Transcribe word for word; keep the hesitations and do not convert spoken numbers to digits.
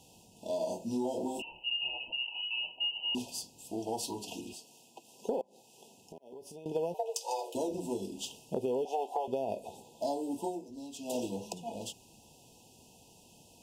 uh, new old full of all sorts of trees. Cool. All right, what's the name of the record? Garden of Rage. Okay, where did you record that? Uh, we recorded at the Mansion Audio.